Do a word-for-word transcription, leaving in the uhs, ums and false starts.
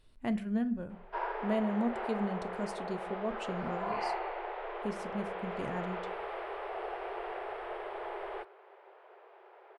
And remember, men are not given into custody for watching others, he significantly added.